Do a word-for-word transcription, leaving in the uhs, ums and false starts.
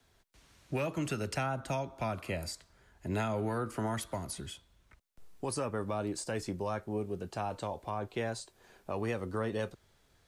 Welcome to the Tide Talk podcast. And now a word from our sponsors. What's up, everybody? It's Stacy Blackwood with the Tide Talk podcast. Uh, we have a great episode.